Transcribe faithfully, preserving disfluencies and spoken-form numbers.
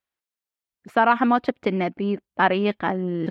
بصراحة ما شفت إنه في طريقة